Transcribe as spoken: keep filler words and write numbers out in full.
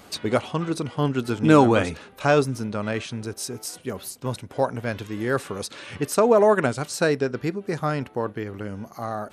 We got hundreds and hundreds of new no members, way. thousands in donations. It's it's you know it's the most important event of the year for us. It's so well organised. I have to say that the people behind Bord Bia Bloom are